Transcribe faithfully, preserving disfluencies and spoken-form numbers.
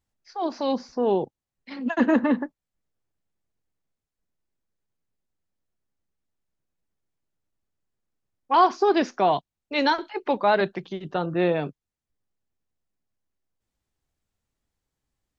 そうそうそう。あ、そうですか。ね、何店舗かあるって聞いたんで、